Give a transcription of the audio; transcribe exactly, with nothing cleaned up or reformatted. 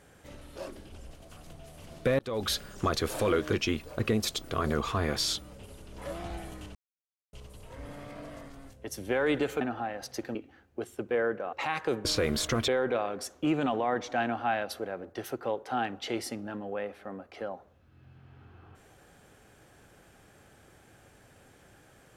Bear dogs might have followed the G against Dinohyus. It's very difficult for Dinohyus to compete with the bear dog. Pack of same strategy. Bear dogs, even a large Dinohyus would have a difficult time chasing them away from a kill.